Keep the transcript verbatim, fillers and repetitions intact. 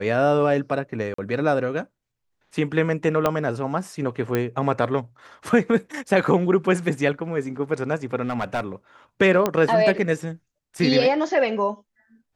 había dado a él para que le devolviera la droga, simplemente no lo amenazó más, sino que fue a matarlo. Fue, sacó un grupo especial como de cinco personas y fueron a matarlo. Pero A resulta que en ver, ese... Sí, y dime. ella no se vengó.